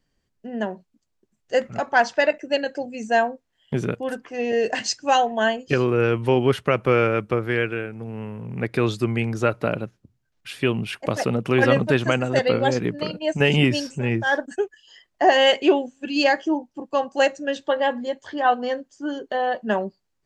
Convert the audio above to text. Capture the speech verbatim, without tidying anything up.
Não. Ah. Opá, espera que dê na televisão, exato, porque acho que vale mais. Ele, vou, vou esperar para para ver num, naqueles domingos à tarde. Os filmes que passam na televisão, olha, não tens mais nada sincera, para ver. E para... Nem, nem isso, nem isso. Tarde, uh, eu veria aquilo por completo, mas pagar bilhete realmente, uh, não.